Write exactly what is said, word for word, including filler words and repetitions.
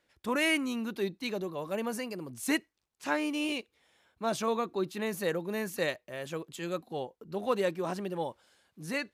トレーニングと言っていいかどうか分かりませんけども、絶対にまあ小学校いちねん生ろくねん生、えー、中学校どこで野球を始めても絶